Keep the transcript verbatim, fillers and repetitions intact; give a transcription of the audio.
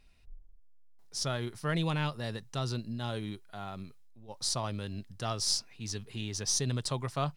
So for anyone out there that doesn't know um, what Simon does, he's a, he is a cinematographer.